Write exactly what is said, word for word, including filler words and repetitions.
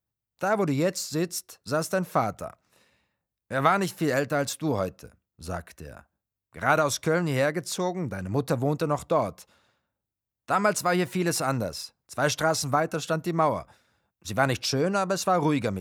Da, wo du jetzt sitzt, saß dein Vater. Er war nicht viel älter als du heute, sagte er. Gerade aus Köln hierher gezogen, deine Mutter wohnte noch dort. Damals war hier vieles anders. Zwei Straßen weiter stand die Mauer. Sie war nicht schön, aber es war ruhiger